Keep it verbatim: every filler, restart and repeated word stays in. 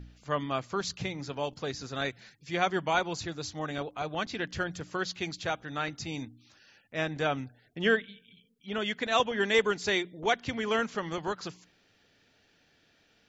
from uh, First Kings of all places. And I, if you have your Bibles here this morning, I, I want you to turn to First Kings chapter nineteen. And um, and you're, you know, you can elbow your neighbor and say, what can we learn from the works of